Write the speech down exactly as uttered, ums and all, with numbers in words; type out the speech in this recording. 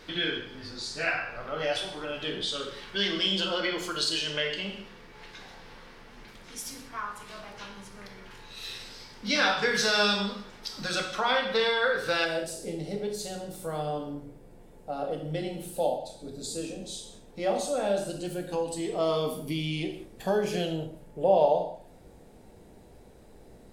You do. He says, yeah, okay, that's what we're going to do. So it really leans on other people for decision making. He's too proud to go back on his word. Yeah, there's um there's a pride there that inhibits him from uh, admitting fault with decisions. He also has the difficulty of the Persian law